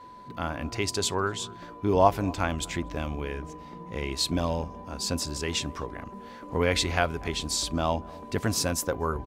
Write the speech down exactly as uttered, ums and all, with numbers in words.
uh, and taste disorders, we will oftentimes treat them with a smell uh, sensitization program, where we actually have the patients smell different scents that we're